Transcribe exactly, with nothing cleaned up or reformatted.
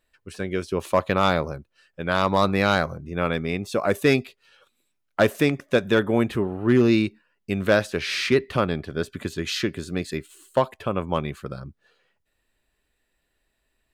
which then goes to a fucking island. And now I'm on the island. You know what I mean? So I think, I think that they're going to really invest a shit ton into this because they should, because it makes a fuck ton of money for them.